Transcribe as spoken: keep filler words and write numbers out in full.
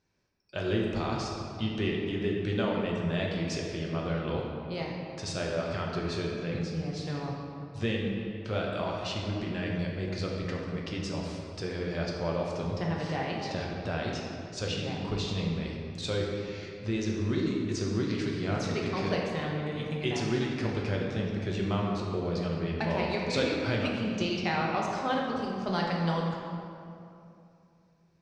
a leave pass, you'd be you'd be no one even there except for your mother-in-law. Yeah. To say that I can't do certain things. Yeah, sure. Then, but oh, she would be nagging at me because I'd be dropping the kids off to her house quite often. To have a date. To have a date. So she'd yeah. be questioning me. So there's a really, it's a really tricky argument. It's really complex now when you think It's about a really complicated thing because your mum's always going to be involved. Okay, you're really so, picking detail. I was kind of looking for like a non